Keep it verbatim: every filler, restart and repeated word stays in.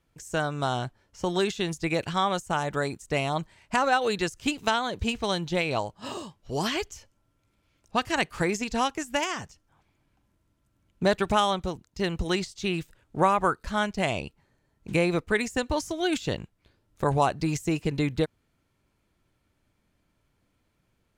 some uh, solutions to get homicide rates down. How about we just keep violent people in jail? What? What kind of crazy talk is that? Metropolitan Police Chief Robert Conte gave a pretty simple solution for what D C can do differently.